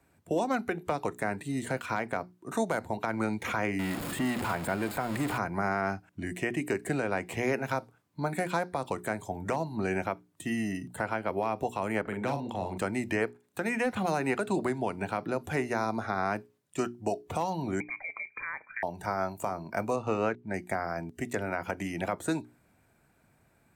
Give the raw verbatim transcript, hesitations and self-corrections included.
ผมว่ามันเป็นปรากฏการณ์ที่คล้ายๆกับรูปแบบของการเมืองไทยที่ผ่านการเลือกตั้งที่ผ่านมาหรือเคสที่เกิดขึ้นหลายๆเคสนะครับมันคล้ายๆปรากฏการณ์ของด้อมเลยนะครับที่คล้ายๆกับว่าพวกเขาเนี่ยเป็นด้อมของจอห์นนี่เดฟจอห์นนี่เดฟทำอะไรเนี่ยก็ถูกไปหมดนะครับแล้วพยายามหาจุดบกพร่องหรือของทางฝั่งแอมเบอร์เฮิร์ดในการพิจารณาคดีนะครับซึ่ง